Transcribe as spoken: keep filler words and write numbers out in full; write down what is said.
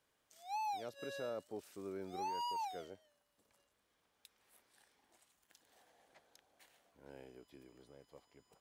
Няма спреса пулсото да видим другия, какво ще каже. Ей, отиде и влезна и това в клипа.